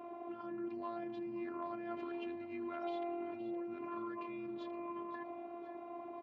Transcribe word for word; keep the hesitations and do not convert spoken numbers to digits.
one hundred lives a year on average in the U S, more than hurricanes.